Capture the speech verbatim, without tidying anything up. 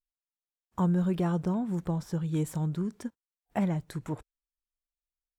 En me regardant, vous penseriez sans doute « Elle a tout pour